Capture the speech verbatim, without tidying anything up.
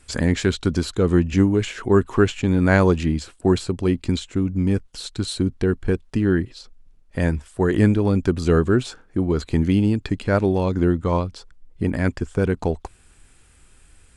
anxious to discover Jewish or Christian analogies, forcibly construed myths to suit their pet theories. And for indolent observers, it was convenient to catalog their gods in antithetical